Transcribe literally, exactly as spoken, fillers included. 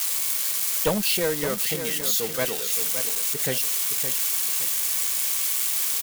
Don't share your opinions so readily, because, because